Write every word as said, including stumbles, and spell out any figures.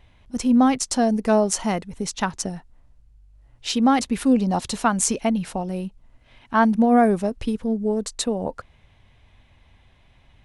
but he might turn the girl's head with his chatter. She might be fool enough to fancy any folly, and moreover people would talk.